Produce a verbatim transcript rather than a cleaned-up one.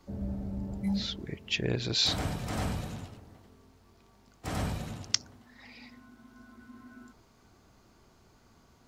Sweet Jesus.